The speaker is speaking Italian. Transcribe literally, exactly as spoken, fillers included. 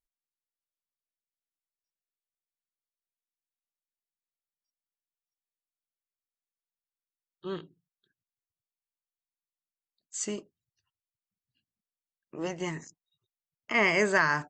Mm, sì, vedi. Eh, esatto.